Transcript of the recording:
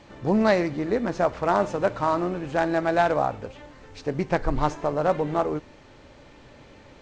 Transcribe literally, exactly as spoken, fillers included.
Bununla ilgili mesela Fransa'da kanuni düzenlemeler vardır. İşte bir takım hastalara bunlar uygun.